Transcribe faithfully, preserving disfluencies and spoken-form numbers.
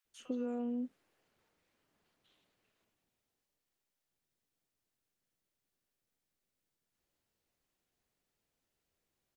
zu sagen.